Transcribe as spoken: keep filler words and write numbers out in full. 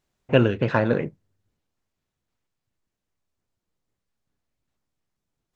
กันเลยคล้ายๆเลย